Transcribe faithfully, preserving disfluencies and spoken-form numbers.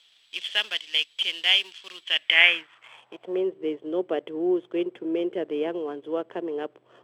If somebody like Tendai Mfurutsa dies, it means there's nobody who is going to mentor the young ones who are coming up